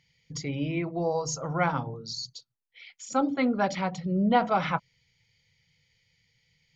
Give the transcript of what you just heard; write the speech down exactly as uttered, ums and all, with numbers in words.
Curiosity was aroused, something that had never happened